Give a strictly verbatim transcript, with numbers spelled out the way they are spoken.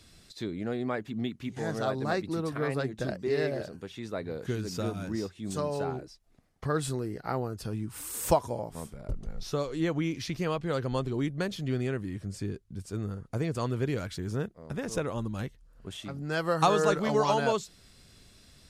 too. You know, you might meet people yes, in real life that like might be little too girls tiny like or that. Too big yeah. or something, but she's like a, good she's a good, real human so, size. Personally, I want to tell you, fuck off. Not bad, man. So yeah, we she came up here like a month ago. We mentioned you in the interview. You can see it. It's in the. I think it's on the video actually, isn't it? Oh, I think cool. I said it on the mic. Was she? I've never heard. I was like, we were almost.